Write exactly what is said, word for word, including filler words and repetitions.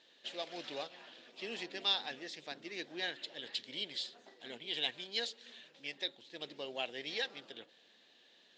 Ayuda mutua tiene un sistema de entidades infantiles que cuidan a los chiquilines, a los niños y a las niñas, mientras un sistema tipo de guardería, mientras los